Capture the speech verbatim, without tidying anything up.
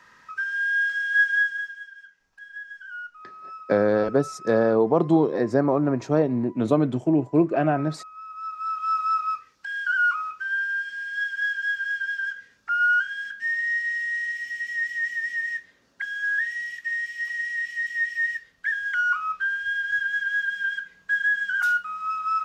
آه بس آه وبرضو زي ما قلنا من شويه ان نظام الدخول والخروج، انا عن نفسي